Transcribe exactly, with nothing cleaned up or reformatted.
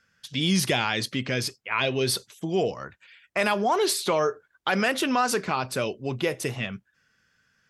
these guys because I was floored. And I want to start, I mentioned Mazzucato, we'll get to him.